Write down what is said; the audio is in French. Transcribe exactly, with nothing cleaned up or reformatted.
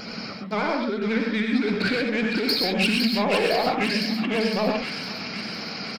Ah, je révise très vite son jugement et arrive vraiment.